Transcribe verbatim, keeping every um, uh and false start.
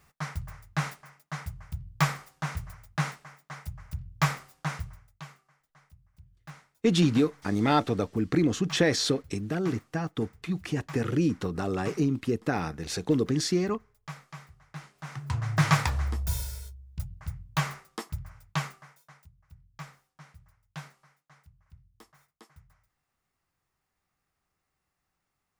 Egidio, animato da quel primo successo e dallettato più che atterrito dalla empietà del secondo pensiero,